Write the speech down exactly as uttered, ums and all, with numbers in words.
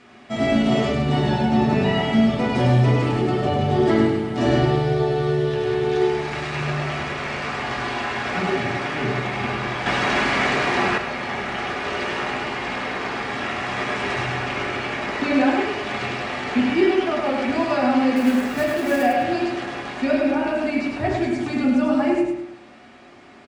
Vielen Dank. Mit Ihrem Verfolgung haben wir dieses Festival eröffnet. Wir hören gerade das Lied Patrick Street und so heißt